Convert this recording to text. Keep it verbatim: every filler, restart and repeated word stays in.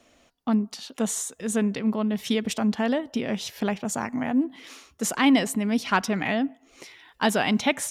Und das sind im Grunde vier Bestandteile, die euch vielleicht was sagen werden. Das eine ist nämlich H T M L, also ein Text,